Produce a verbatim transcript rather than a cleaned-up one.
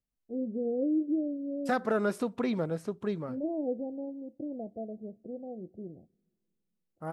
Y yo O dije, sea, pero no es tu prima, no es tu prima. no, ella no es mi prima, pero si es prima de mi prima.